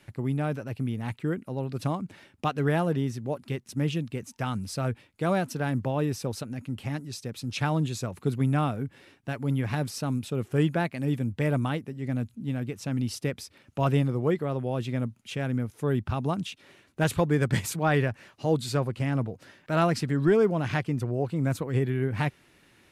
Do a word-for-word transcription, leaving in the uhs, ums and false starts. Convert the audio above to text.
We know that they can be inaccurate a lot of the time, but the reality is what gets measured gets done. So go out today and buy yourself something that can count your steps and challenge yourself, because we know that when you have some sort of feedback, and even better, mate, that you're going to, you know, get so many steps by the end of the week, or otherwise you're going to shout him a free pub lunch. That's probably the best way to hold yourself accountable. But Alex, if you really want to hack into walking, that's what we're here to do. Hack